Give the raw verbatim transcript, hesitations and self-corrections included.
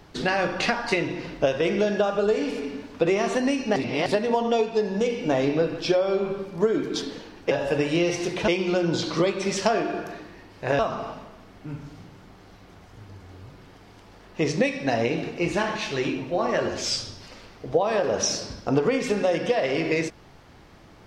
Now captain of England, I believe, but he has a nickname. Does anyone know the nickname of Joe Root uh, for the years to come? England's greatest hope. Uh, his nickname is actually Wireless. Wireless. And the reason they gave is